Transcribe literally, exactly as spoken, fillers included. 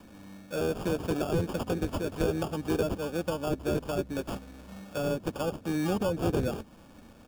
äh, für, für Ladenverständnis machen wir das Ritterrad weltweit mit äh, gebrauchten Motoren, würde ja.